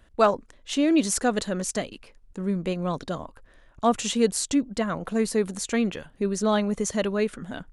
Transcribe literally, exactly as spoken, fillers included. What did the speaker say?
Well, she only discovered her mistake, the room being rather dark, after she had stooped down close over the stranger, who was lying with his head away from her.